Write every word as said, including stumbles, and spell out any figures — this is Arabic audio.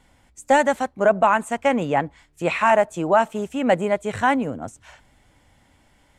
استهدفت مربعا سكنيا في حارة وافي في مدينة خان يونس.